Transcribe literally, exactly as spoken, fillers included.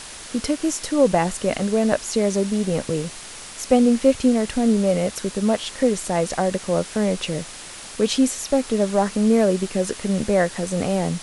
He took his tool basket and went upstairs obediently, spending fifteen or twenty minutes with the much criticized article of furniture, which he suspected of rocking merely because it couldn't bear Cousin Anne.